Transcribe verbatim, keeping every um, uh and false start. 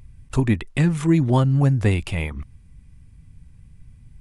So did everyone when they came.